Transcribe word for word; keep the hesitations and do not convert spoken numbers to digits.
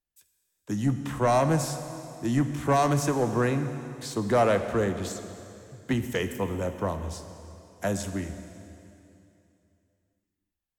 that you promise, that you promise it will bring. So God, I pray, just be faithful to that promise as we